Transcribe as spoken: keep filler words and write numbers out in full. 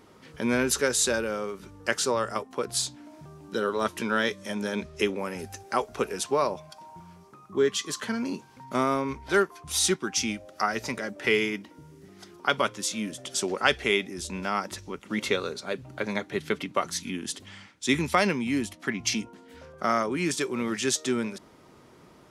And then it's got a set of X L R outputs that are left and right, and then a one eighth output as well, which is kind of neat. Um, they're super cheap. I think I paid, I bought this used, so what I paid is not what retail is. I, I think I paid fifty bucks used. So you can find them used pretty cheap. Uh, we used it when we were just doing the